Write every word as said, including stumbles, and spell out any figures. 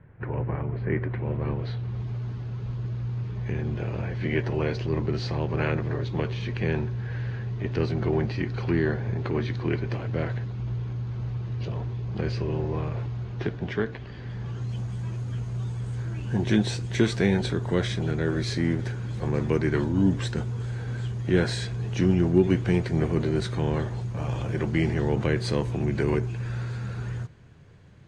twelve hours, eight to twelve hours. And uh, if you get the last little bit of solvent out of it, or as much as you can, it doesn't go into your clear and cause your clear to die back. So, nice little uh, tip and trick. And just, just to answer a question that I received from my buddy the Roobster. Yes, Junior will be painting the hood of this car. Uh, it'll be in here all by itself when we do it.